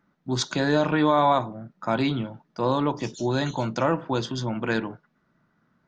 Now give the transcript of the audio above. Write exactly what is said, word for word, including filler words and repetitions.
Busqué de arriba abajo, cariño, todo lo que pude encontrar fue su sombrero.